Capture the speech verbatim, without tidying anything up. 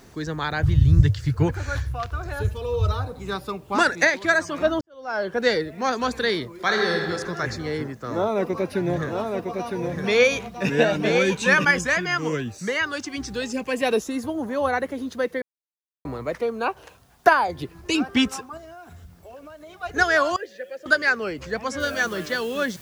Coisa maravilhosa que ficou. A única coisa que falta é o resto. Você falou o horário, que já são quatro. Mano, é, que horas são? Cadê um celular? Cadê? Mostra aí. Para aí ver os contatinhos aí, Vitão. Não, não é contatinho não. Não, não é contatinho não. Meia... Meia-noite Meia... Mas é mesmo. Meia-noite e vinte e dois. E, rapaziada, vocês vão ver o horário que a gente vai terminar. Mano, vai terminar tarde. Tem pizza. Amanhã. Não, é hoje. Já passou da meia-noite. Já passou da meia-noite. É hoje.